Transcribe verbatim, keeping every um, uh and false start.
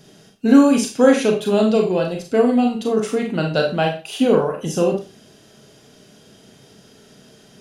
Lou is pressured to undergo an experimental treatment that might cure his autism.